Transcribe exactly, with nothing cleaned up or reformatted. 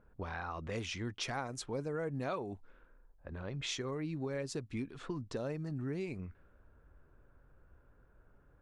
Well, there's your chance whether or no, and I'm sure he wears a beautiful diamond ring.